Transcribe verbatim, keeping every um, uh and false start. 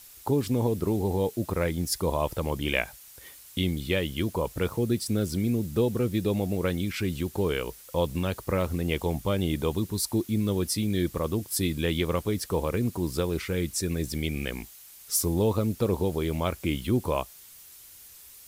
кожного другого українського автомобіля. Ім'я ЮКО приходить на зміну добре відомому раніше ЮКОІЛ, однак прагнення компанії до випуску інноваційної продукції для європейського ринку залишається незмінним. Слоган торгової марки ЮКО